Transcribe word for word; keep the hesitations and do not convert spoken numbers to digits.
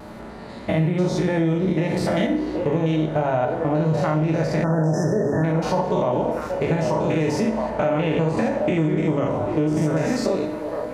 Antioxidant ইলেকট্রাইন এবং এই আমাদের হচ্ছে আম্লিক অ্যাসিড এখানে আমরা শক্ত পাবো, এখানে শক্ত পেয়েছি, তার মানে এটা হচ্ছে পিউরিটি উপাদান।